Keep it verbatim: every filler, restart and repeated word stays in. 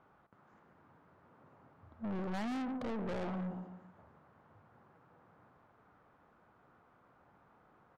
Лен-тв.